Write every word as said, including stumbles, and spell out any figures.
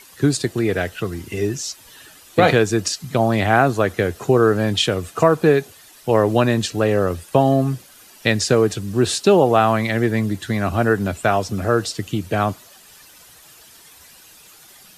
acoustically it actually is, because right. it's only has like a quarter of an inch of carpet or a one inch layer of foam. And so it's we're still allowing everything between one hundred and one thousand hertz to keep bouncing.